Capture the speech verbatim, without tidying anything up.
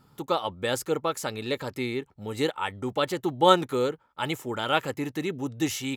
तुका अभ्यास करपाक सांगिल्लेखातीर म्हजेर आड्डुवपाचें तूं बंद कर आनी फुडाराखातीर तरी बुद्द शीक.